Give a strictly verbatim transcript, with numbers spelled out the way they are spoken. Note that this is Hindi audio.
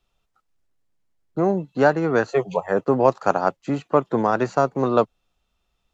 क्यों यार, ये वैसे हुआ है तो बहुत खराब चीज, पर तुम्हारे साथ मतलब